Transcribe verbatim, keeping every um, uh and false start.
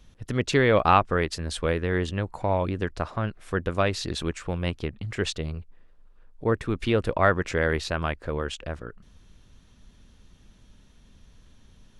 If the material operates in this way, there is no call either to hunt for devices which will make it interesting or to appeal to arbitrary semi-coerced effort.